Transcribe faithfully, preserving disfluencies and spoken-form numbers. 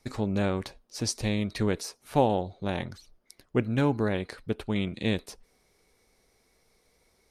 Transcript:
musical note sustained to its full length, with no break between it